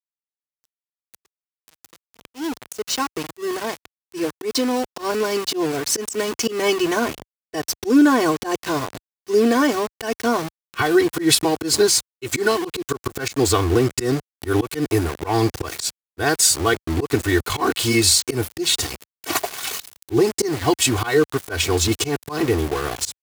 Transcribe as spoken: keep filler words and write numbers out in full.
of shopping Blue Nile, the original online jeweler since nineteen ninety-nine. That's Blue Nile dot com. Blue Nile dot com. Hiring for your small business? If you're not looking for professionals on LinkedIn, you're looking in the wrong place. That's like looking for your car keys in a fish tank. LinkedIn helps you hire professionals you can't find anywhere else,